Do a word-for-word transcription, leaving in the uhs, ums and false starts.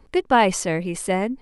"Goodbye, sir," he said.